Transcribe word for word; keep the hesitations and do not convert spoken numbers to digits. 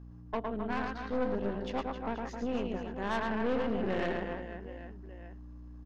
Op een nacht voelde er een tjokpak sneon dat dagen libben bleau.